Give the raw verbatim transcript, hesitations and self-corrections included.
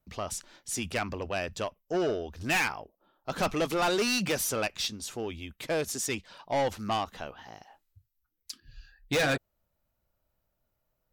plus see gambleware dot org. Now, a couple of La Liga selections for you, courtesy of Mark O'Hare. Yeah.